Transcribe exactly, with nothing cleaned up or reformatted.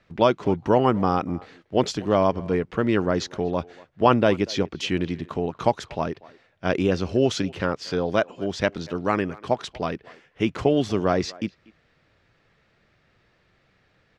A bloke called Brian Martin wants to grow up and be a premier race caller. One day gets the opportunity to call a Cox Plate. Uh, he has a horse that he can't sell. That horse happens to run in a Cox Plate. He calls the race. It